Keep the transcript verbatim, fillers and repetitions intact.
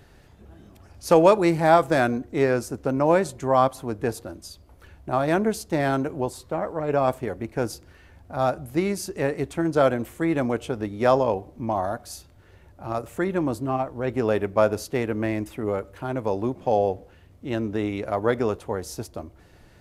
So what we have then is that the noise drops with distance. Now I understand, we'll start right off here because uh, these, it, it turns out in Freedom, which are the yellow marks, uh, Freedom was not regulated by the state of Maine through a kind of a loophole in the uh, regulatory system.